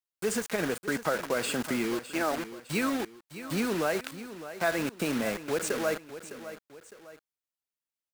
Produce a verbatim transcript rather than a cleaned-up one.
this is kind of a three-part question for you. You know, you you like having a teammate. What's it like? What's it like? What's it like?